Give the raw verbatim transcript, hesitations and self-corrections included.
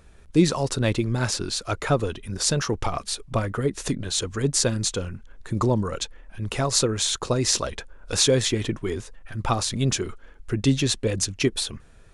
These alternating masses are covered in the central parts by a great thickness of red sandstone, conglomerate, and calcareous clay slate associated with, and passing into, prodigious beds of gypsum.